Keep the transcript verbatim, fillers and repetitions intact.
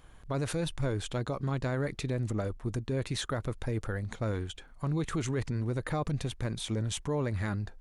By the first post I got my directed envelope with a dirty scrap of paper enclosed, on which was written with a carpenter's pencil in a sprawling hand,